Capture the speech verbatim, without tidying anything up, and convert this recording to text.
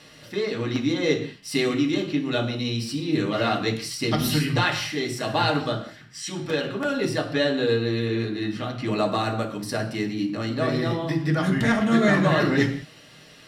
Fait, Olivier, c'est Olivier qui nous l'a amené ici, voilà, avec ses moustaches et sa barbe. Super, comment on les appelle, les, les gens qui ont la barbe comme ça, Thierry? Non, non, non. Des, des barbus. Le Père Noël.